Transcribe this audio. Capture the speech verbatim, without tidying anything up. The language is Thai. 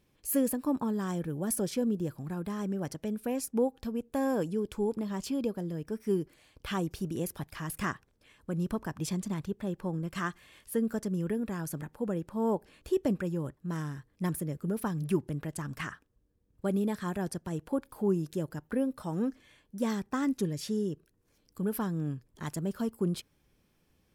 สื่อสังคมออนไลน์หรือว่าโซเชียลมีเดียของเราได้ไม่ว่าจะเป็น Facebook Twitter YouTube นะคะชื่อเดียวกันเลยก็คือไทย พี บี เอส Podcast ค่ะวันนี้พบกับดิฉันชนาทิพย์ไพรพงศ์นะคะซึ่งก็จะมีเรื่องราวสำหรับผู้บริโภคที่เป็นประโยชน์มานำเสนอคุณผู้ฟังอยู่เป็นประจำค่ะวันนี้นะคะเราจะไปพูดคุยเกี่ยวกับเรื่องของยาต้านจุลชีพคุณผู้ฟังอาจจะไม่ค่อยคุ้น